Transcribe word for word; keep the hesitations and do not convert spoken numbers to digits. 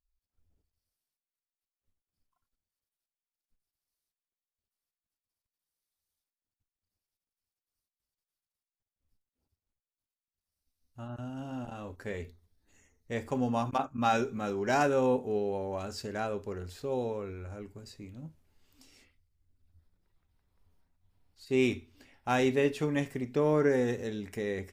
Ah, ok. Es como más ma- ma- madurado o acelado por el sol, algo así, ¿no? Sí, hay de hecho un escritor, eh, el que